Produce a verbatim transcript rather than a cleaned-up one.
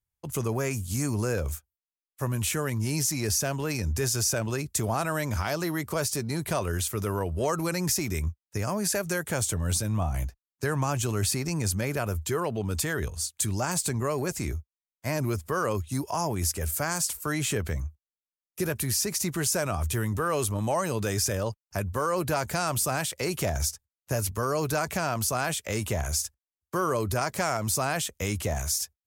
for the way you live. From ensuring easy assembly and disassembly to honoring highly requested new colors for their award-winning seating, they always have their customers in mind. Their modular seating is made out of durable materials to last and grow with you. And with Burrow, you always get fast, free shipping. Get up to sixty percent off during Burrow's Memorial Day sale at burrow.com slash ACAST. That's burrow.com slash ACAST. burrow.com slash ACAST.